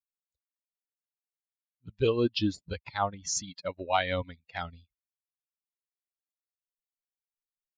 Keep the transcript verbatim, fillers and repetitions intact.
The village is the county seat of Wyoming County.